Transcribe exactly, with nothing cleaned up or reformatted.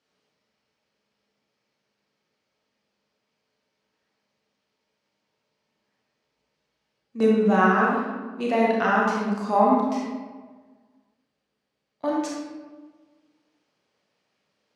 Nimm wahr, wie dein Atem kommt und